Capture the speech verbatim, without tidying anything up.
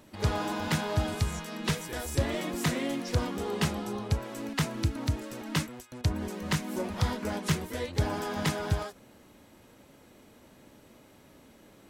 From Accra to Vegas.